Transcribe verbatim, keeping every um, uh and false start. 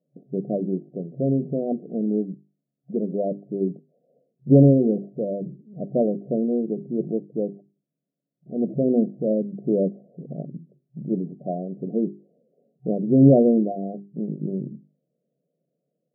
the Tigers spring training camp, and we're going to go out to dinner with uh, a fellow trainer that he had worked with. And the trainer said to us, um, gave us a call and said, hey, you know, the game you're in now, you, you,